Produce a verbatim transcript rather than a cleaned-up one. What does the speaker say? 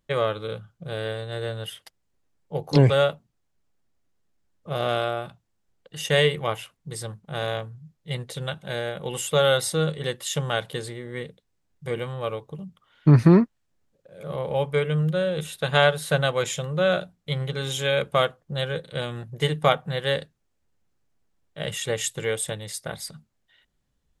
şey vardı. Ee, ne denir? Ne? Okulda ee, şey var bizim ee, internet, ee, uluslararası iletişim merkezi gibi bir bölümü var okulun. Hı hı. O, o bölümde işte her sene başında İngilizce partneri, ee, dil partneri eşleştiriyor seni istersen.